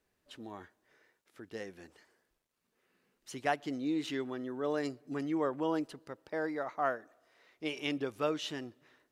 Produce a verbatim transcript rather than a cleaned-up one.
Much more for David. See, God can use you when you're really, when you are willing to prepare your heart in, in devotion